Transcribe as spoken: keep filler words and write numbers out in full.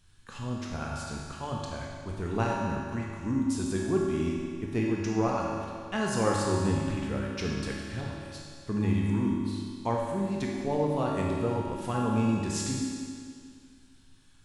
contrast and contact with their Latin or Greek roots as they would be if they were derived, as are so many patriotic German technicalities, from native roots, are free to qualify and develop a final meaning distinct